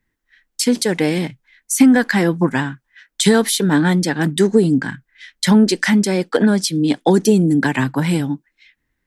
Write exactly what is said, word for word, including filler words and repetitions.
칠 절에 생각하여 보라. 죄 없이 망한 자가 누구인가? 정직한 자의 끊어짐이 어디 있는가라고 해요.